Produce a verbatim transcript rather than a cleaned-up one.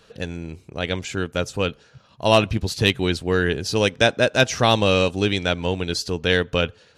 And like, I'm sure that's what a lot of people's takeaways were. So like that, that, that trauma of living that moment is still there. But